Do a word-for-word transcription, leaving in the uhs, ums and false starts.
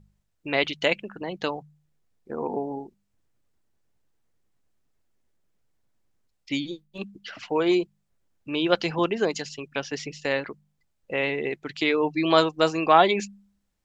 médio e técnico, né? Então, eu sim, foi meio aterrorizante, assim, para ser sincero. É, porque eu vi uma das linguagens